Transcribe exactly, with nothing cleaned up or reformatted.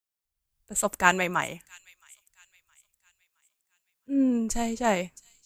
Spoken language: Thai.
ประสบการณ์ใหม่ๆอืมใช่ใช่